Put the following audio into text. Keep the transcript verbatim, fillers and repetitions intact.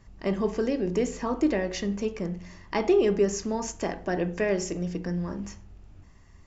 And hopefully with this healthy direction taken, I think it'll be a small step but a very significant one.